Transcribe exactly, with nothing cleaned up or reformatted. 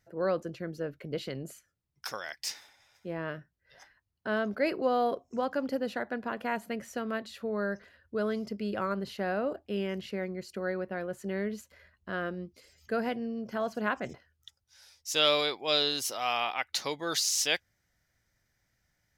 worlds in terms of conditions. Correct. Yeah. Um, great. Well, welcome to the Sharpen Podcast. Thanks so much for willing to be on the show and sharing your story with our listeners. Um, go ahead and tell us what happened. So it was uh, October sixth.